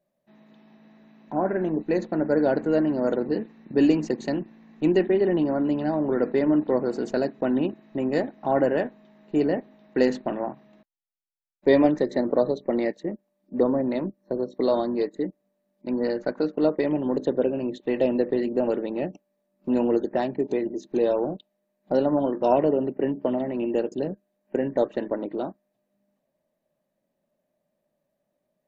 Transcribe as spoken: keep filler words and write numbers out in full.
Order நீங்கள் place பண்ண பிறகு அடுத்ததான் நீங்கள் வர்றது பில்லிங் செக்ஷன். இந்த பேஜில் நீங்கள் வந்தீங்கன்னா உங்களோட பேமெண்ட் ப்ராசஸை செலக்ட் பண்ணி நீங்கள் ஆர்டரை கீழே ப்ளேஸ் பண்ணலாம். பேமெண்ட் செக்ஷன் ப்ராசஸ் பண்ணியாச்சு. டொமைன் நேம் சக்ஸஸ்ஃபுல்லாக வாங்கியாச்சு. நீங்கள் சக்ஸஸ்ஃபுல்லாக பேமெண்ட் முடித்த பிறகு நீங்கள் ஸ்ட்ரெயிட்டாக இந்த பேஜுக்கு தான் வருவீங்க. இங்கே உங்களுக்கு தேங்க்யூ பேஜ் டிஸ்பிளே ஆகும். அது இல்லாமல் உங்களுக்கு ஆர்டர் வந்து பிரிண்ட் பண்ணால் நீங்கள் இந்த இடத்துல பிரிண்ட் ஆப்ஷன் பண்ணிக்கலாம்.